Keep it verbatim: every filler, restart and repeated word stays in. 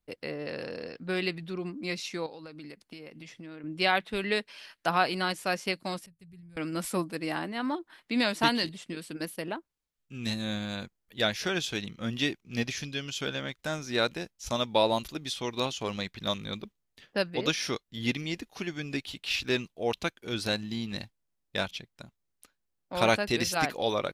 e, böyle bir durum yaşıyor olabilir diye düşünüyorum. Diğer türlü daha inançsal şey konsepti bilmiyorum nasıldır yani, ama bilmiyorum, sen Peki ne düşünüyorsun mesela? ne- yani şöyle söyleyeyim. Önce ne düşündüğümü söylemekten ziyade sana bağlantılı bir soru daha sormayı planlıyordum. O da Tabii. şu. yirmi yedi kulübündeki kişilerin ortak özelliği ne? Gerçekten. Ortak Karakteristik özellik. olarak.